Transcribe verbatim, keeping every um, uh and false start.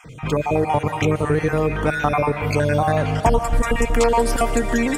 Don't worry about that. All the pretty girls have to be